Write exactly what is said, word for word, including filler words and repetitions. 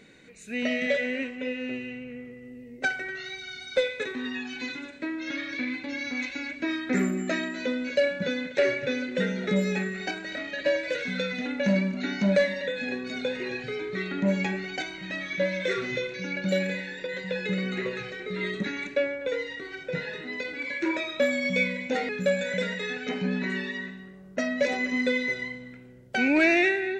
Shri When